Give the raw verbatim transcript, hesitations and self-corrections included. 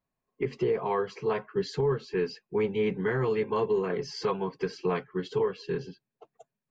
If there are slack resources, we need merely mobilize some of the slack resources.